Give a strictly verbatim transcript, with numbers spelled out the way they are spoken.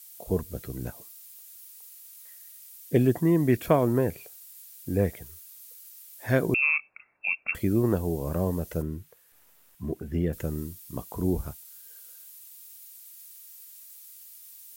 قربة لهم. الاثنين بيدفعوا المال، لكن هؤلاء يأخذونه غرامة مؤذية مكروهة،